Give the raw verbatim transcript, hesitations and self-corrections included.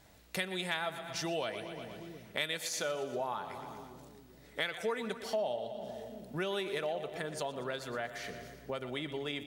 Can we have joy? And if so, why? And according to Paul, really it all depends on the resurrection, whether we believe